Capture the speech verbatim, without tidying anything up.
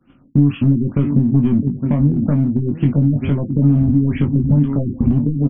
Już niedaleko będzie tam, gdzie kilkanaście lat temu mówiło się o Pączkach,